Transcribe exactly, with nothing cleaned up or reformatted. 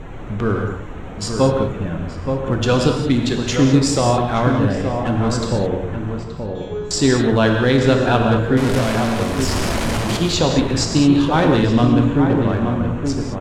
Byrd spoke of him, for Joseph Beechett truly saw our day, and was told, Seer will I raise up out of the fruit of thy hands. He shall be esteemed highly among the fruit of thy hands.